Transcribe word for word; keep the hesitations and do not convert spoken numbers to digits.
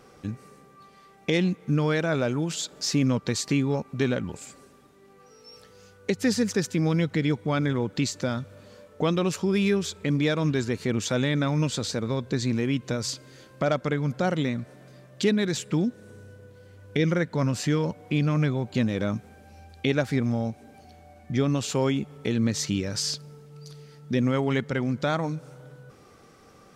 Él no era la luz, sino testigo de la luz. Este es el testimonio que dio Juan el Bautista cuando los judíos enviaron desde Jerusalén a unos sacerdotes y levitas para preguntarle: ¿quién eres tú? Él reconoció y no negó quién era. Él afirmó: yo no soy el Mesías. De nuevo le preguntaron: